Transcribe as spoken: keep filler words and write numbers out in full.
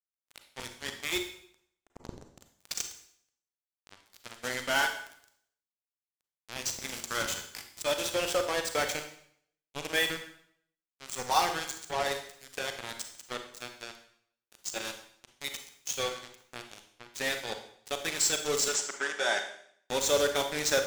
twenty-three feet. Bring it back. Nice even pressure. So I just finished up my inspection. Motivator. There's a lot of reasons why you tech and I represent them and said, so, for example, something as simple as this debris bag. Most other companies have